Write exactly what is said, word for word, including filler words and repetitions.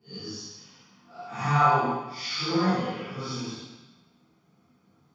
is uh, how shredded a person's